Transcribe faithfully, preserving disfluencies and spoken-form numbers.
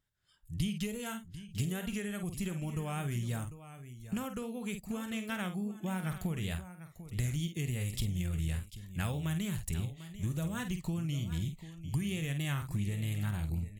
Ndigerea nginya ndigerera gutire mundu wa wiya no ndugugikua ne ngaragu waga kuria nderi iria ikimioria na uma ni ati thutha wa thiko nini ngui iria ni yakuire ne ngaragu